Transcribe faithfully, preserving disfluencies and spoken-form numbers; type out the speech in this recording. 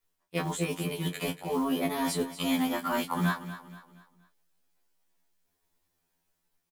Ja musiikin jytke kuului enää sykkeenä ja kaikuna.